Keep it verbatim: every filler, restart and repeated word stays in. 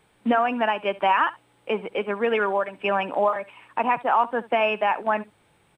knowing that I did that is, is a really rewarding feeling. Or I'd have to also say that when